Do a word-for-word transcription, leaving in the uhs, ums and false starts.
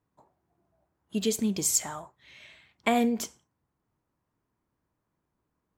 You just need to sell. And